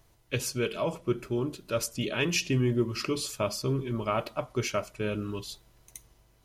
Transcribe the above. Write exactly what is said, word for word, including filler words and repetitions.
Es wird auch betont, dass die einstimmige Beschlussfassung im Rat abgeschafft werden muss.